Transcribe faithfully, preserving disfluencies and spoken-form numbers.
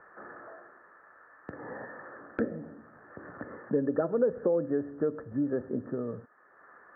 Then the governor's soldiers took Jesus into